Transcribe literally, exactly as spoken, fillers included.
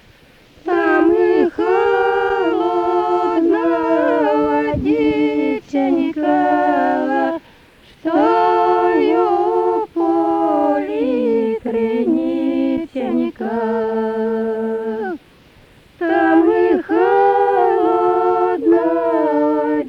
Там и холодного дівченька, что й у полі криниченька. Там и холодного